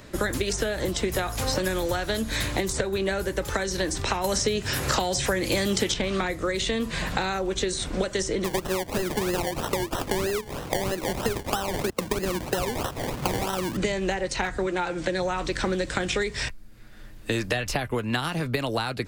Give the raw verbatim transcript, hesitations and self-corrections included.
immigrant visa in two thousand eleven, and so we know that the president's policy calls for an end to chain migration, uh, which is what this individual came to the United States through, and if his policy had been in place, um, then that attacker would not have been allowed to come in the country. That attacker would not have been allowed to